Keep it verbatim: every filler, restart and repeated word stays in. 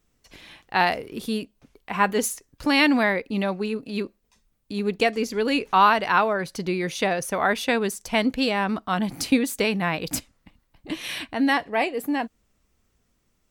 uh, he had this plan where, you know, we you you would get these really odd hours to do your show. So our show was ten p.m. on a Tuesday night. And that, right? Isn't that?